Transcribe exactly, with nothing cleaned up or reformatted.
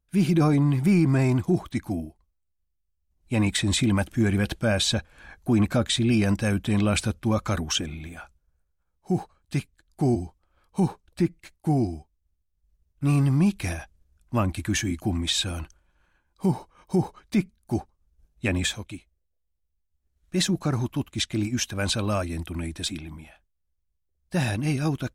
Vihdoin viimein huhtikuu. Jäniksen silmät pyörivät päässä kuin kaksi liian täyteen lastattua karusellia. Huhtikuu, huhtikuu. Niin mikä? Vanki kysyi kummissaan. Huh, huh, tikku, jänis hoki. Pesukarhu tutkiskeli ystävänsä laajentuneita silmiä. Tähän ei auta